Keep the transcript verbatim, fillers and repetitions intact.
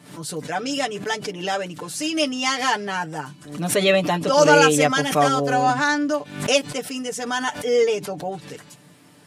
Nosotras, amiga, ni planche, ni lave, ni cocine, ni haga nada. No se lleven tanto. Toda la semana he estado trabajando. Este fin de semana le tocó a usted.